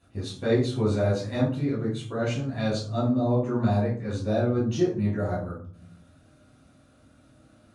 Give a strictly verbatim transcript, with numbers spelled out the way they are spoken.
His face was as empty of expression, as unmelodramatic as that of a jitney driver.